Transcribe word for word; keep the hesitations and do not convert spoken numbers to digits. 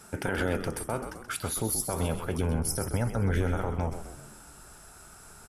отражает тот факт, что суд стал необходимым инструментом международного